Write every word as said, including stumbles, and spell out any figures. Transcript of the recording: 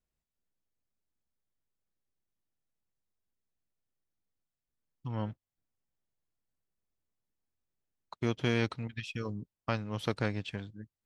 Tamam. Kyoto'ya yakın bir de şey oldu. Aynen Osaka'ya geçeriz direkt.